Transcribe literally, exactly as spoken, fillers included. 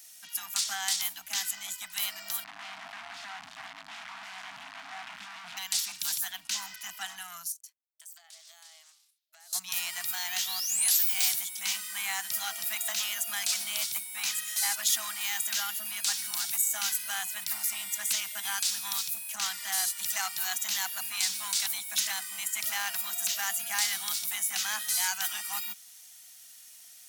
So verfallen, du kannst sie nicht gewinnen und einen viel größeren Punkteverlust. Das war der Reim. Warum jede meiner Runden hier so ähnlich klingt? Naja, du Trottel fixst halt jedes Mal genetik Beats. Aber schon der erste Round von mir war cool wie sonst was, wenn du sie in zwei separaten Runden konterst. Ich glaub, du hast den Ablauf hier im Bunker nicht verstanden. Ist dir klar, du musstest quasi keine Runden bisher machen, aber Rückrunden